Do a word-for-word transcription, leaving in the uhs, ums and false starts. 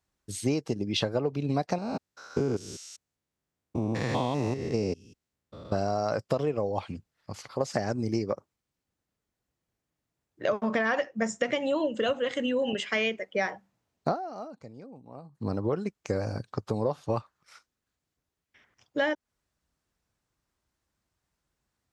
الزيت اللي بيشغّلوا بيه المكنة فاضطر يروّحني، أصل خلاص هيقعّدني ليه بقى؟ لأ هو كان عاد بس ده كان يوم، في الأول وفي الآخر يوم مش حياتك يعني. آه، آه، كان يوم آه، ما أنا باقول لِك كنت مُرفّه. لا